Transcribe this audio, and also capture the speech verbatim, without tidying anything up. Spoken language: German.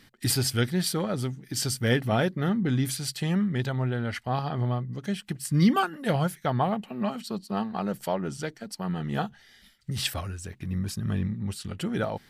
Ist es wirklich so? Also ist das weltweit, ne? Belief-System, Metamodell der Sprache, einfach mal wirklich, gibt es niemanden, der häufiger Marathon läuft sozusagen? Alle faule Säcke zweimal im Jahr? Nicht faule Säcke, die müssen immer die Muskulatur wieder auf.